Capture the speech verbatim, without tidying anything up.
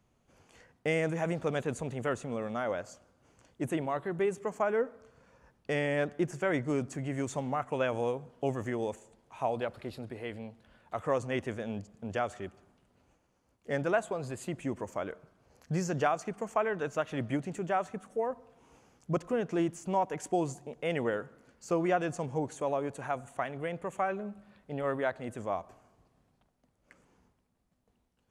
And we have implemented something very similar on iOS. It's a marker-based profiler, and it's very good to give you some macro-level overview of how the application is behaving across native and, and JavaScript. And the last one is the C P U profiler. This is a JavaScript profiler that's actually built into JavaScript core, but currently it's not exposed anywhere. So we added some hooks to allow you to have fine-grained profiling in your React Native app.